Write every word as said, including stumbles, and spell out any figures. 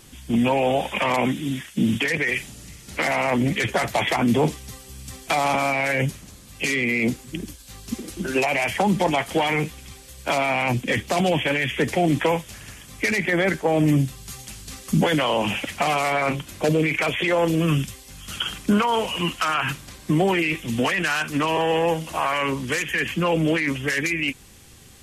no um, debe um, estar pasando. Uh, y la razón por la cual uh, estamos en este punto tiene que ver con, bueno, uh, comunicación no uh, muy buena, no a uh, veces no muy verídica